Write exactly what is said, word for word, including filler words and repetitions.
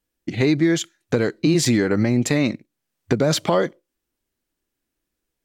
behaviors that are easier to maintain. The best part?